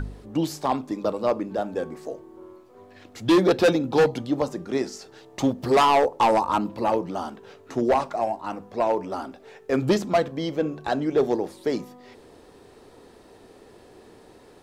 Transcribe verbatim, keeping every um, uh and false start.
do something that has not been done there before. Today we are telling God to give us the grace to plow our unplowed land, to work our unplowed land. And this might be even a new level of faith.